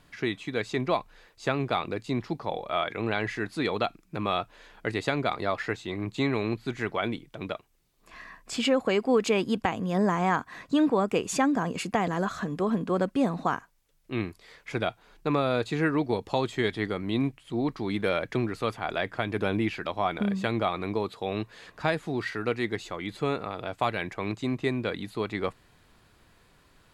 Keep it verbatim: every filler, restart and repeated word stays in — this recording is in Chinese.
税区的现状，香港的进出口呃仍然是自由的，那么而且香港要实行金融自治管理等等。其实回顾这一百年来啊，英国给香港也是带来了很多很多的变化。嗯，是的。那么其实如果抛却这个民族主义的政治色彩来看这段历史的话呢，嗯、香港能够从开埠时的这个小渔村啊，来发展成今天的一座这个